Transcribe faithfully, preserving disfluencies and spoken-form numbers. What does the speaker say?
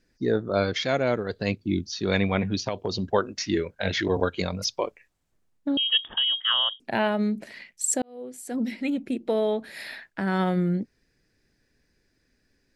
give a shout out or a thank you to anyone whose help was important to you as you were working on this book? Um, so, so many people, um,